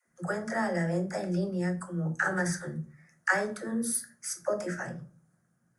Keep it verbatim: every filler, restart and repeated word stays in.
encuentra a la venta en línea como Amazon, iTunes, Spotify.